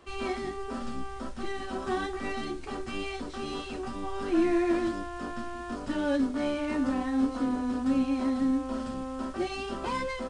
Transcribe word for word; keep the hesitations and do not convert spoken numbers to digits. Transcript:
two hundred Comanche warriors stood their ground to win. The enemy